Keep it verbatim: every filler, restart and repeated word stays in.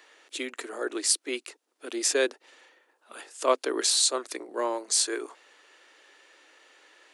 Jude could hardly speak, but he said, "I thought there was something wrong, Sue."